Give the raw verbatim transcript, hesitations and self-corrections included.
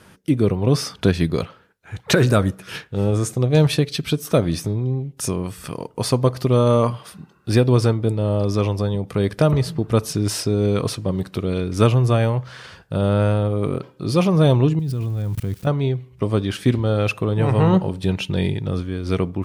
Igor Mróz. Cześć Igor. Cześć Dawid. Zastanawiałem się, jak cię przedstawić. Co, osoba, która zjadła zęby na zarządzaniu projektami, współpracy z osobami, które zarządzają, zarządzają ludźmi, zarządzają projektami, prowadzisz firmę szkoleniową mhm. o wdzięcznej nazwie Zero